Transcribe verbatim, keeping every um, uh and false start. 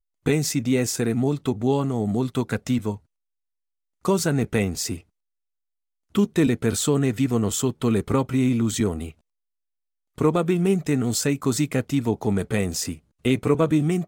Pensi di essere molto buono o molto cattivo? Cosa ne pensi? Tutte le persone vivono sotto le proprie illusioni. Probabilmente non sei così cattivo come pensi, e probabilmente